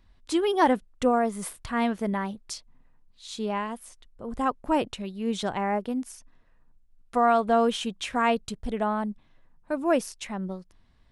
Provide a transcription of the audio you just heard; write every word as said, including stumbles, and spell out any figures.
doing out of doors this time of the night?" she asked, but without quite her usual arrogance, for although she tried to put it on, her voice trembled.